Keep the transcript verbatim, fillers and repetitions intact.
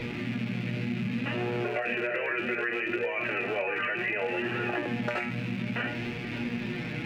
Roger, that order's been relayed to Boston as well, H R T only.